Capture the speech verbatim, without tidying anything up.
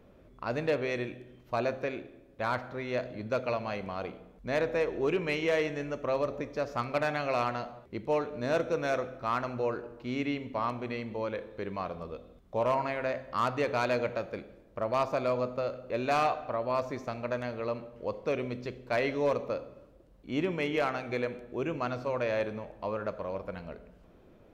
അതിൻ്റെ പേരിൽ ഫലത്തിൽ രാഷ്ട്രീയ യുദ്ധക്കളമായി മാറി. നേരത്തെ ഒരു മെയ്യായി നിന്ന് പ്രവർത്തിച്ച സംഘടനകളാണ് ഇപ്പോൾ നേർക്കുനേർ കാണുമ്പോൾ കീരിയും പാമ്പിനെയും പോലെ പെരുമാറുന്നത്. കൊറോണയുടെ ആദ്യ കാലഘട്ടത്തിൽ പ്രവാസ ലോകത്ത് എല്ലാ പ്രവാസി സംഘടനകളും ഒത്തൊരുമിച്ച് കൈകോർത്ത് ഇരുമെയ്യാണെങ്കിലും ഒരു മനസ്സോടെയായിരുന്നു അവരുടെ പ്രവർത്തനങ്ങൾ.